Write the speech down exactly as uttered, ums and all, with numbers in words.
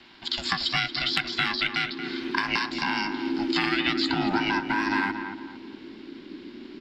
fifty to sixty as he did, and that's uh, very good score on that.